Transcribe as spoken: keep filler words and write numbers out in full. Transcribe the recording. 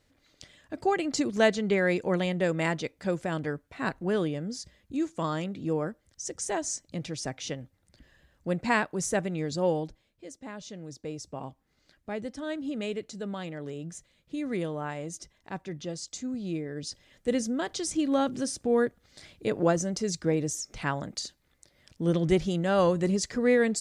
According to legendary Orlando Magic co-founder Pat Williams, you find your success intersection. When Pat was seven years old, his passion was baseball. By the time he made it to the minor leagues, he realized, after just two years, that as much as he loved the sport, it wasn't his greatest talent. Little did he know that his career in